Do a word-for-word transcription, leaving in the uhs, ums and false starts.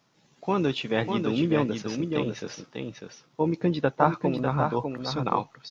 Quando eu tiver lido um milhão dessas sentenças, vou me candidatar como narrador profissional.